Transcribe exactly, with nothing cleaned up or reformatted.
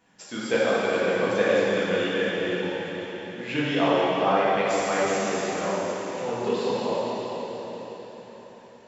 still set up to that because that has been a really bad day for me. Usually I would buy McSpicy as well for those sort of